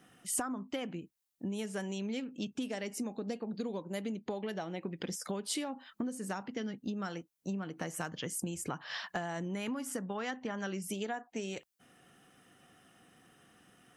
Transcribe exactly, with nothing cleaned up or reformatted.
samom tebi nije zanimljiv i ti ga recimo kod nekog drugog ne bi ni pogledao, neko bi preskočio, onda se zapitaj ima li, ima li taj sadržaj smisla. E, nemoj se bojati analizirati